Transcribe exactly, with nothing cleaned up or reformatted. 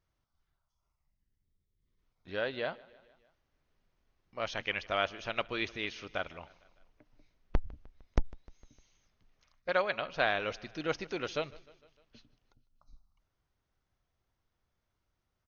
Ya, ya. O sea que no estabas, o sea, no pudiste disfrutarlo. Pero bueno, o sea, los títulos, títulos son.